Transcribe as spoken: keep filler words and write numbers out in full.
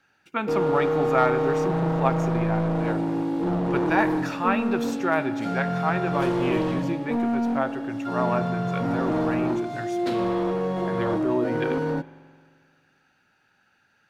There's been some wrinkles added, there's some complexity added there. But that kind of strategy, that kind of idea, using Minkah Fitzpatrick and Terrell Edmunds and their range and their speed and their ability to